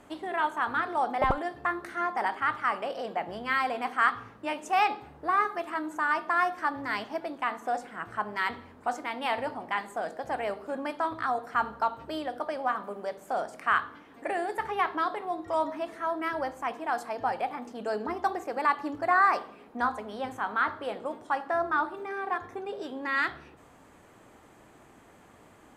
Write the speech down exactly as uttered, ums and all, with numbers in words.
นี่คือเราสามารถโหลดมาแล้วเลือกตั้งค่าแต่ละท่าทางได้เองแบบง่ายๆเลยนะคะอย่างเช่นลากไปทางซ้ายใต้คำไหนให้เป็นการเซิร์ชหาคำนั้นเพราะฉะนั้นเนี่ยเรื่องของการเซิร์ชก็จะเร็วขึ้นไม่ต้องเอาคำ Copy แล้วก็ไปวางบนเว็บเซิร์ชค่ะหรือจะขยับเมาส์เป็นวงกลมให้เข้าหน้าเว็บไซต์ที่เราใช้บ่อยได้ทันทีโดยไม่ต้องไปเสียเวลาพิมพ์ก็ได้นอกจากนี้ยังสามารถเปลี่ยนรูปพอยเตอร์เมาส์ให้น่ารักขึ้นได้อีกนะ